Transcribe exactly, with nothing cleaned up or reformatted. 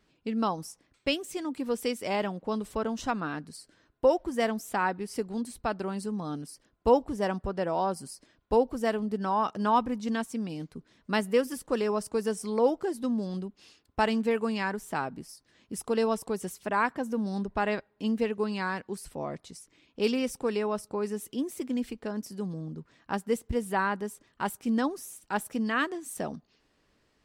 Irmãos, pense no que vocês eram quando foram chamados. Poucos eram sábios segundo os padrões humanos, poucos eram poderosos, poucos eram de no- nobre de nascimento, mas Deus escolheu as coisas loucas do mundo para envergonhar os sábios. Escolheu as coisas fracas do mundo para envergonhar os fortes. Ele escolheu as coisas insignificantes do mundo, as desprezadas, as que, não, as que nada são,